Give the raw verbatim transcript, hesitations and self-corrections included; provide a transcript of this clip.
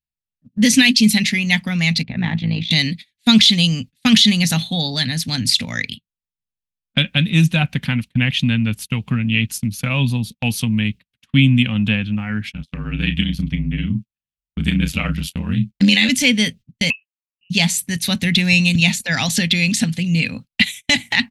this nineteenth century necromantic imagination functioning functioning as a whole and as one story. And, and is that the kind of connection then that Stoker and Yeats themselves also make between the undead and Irishness, or are they doing something new within this larger story? I mean, I would say that that yes, that's what they're doing, and yes, they're also doing something new.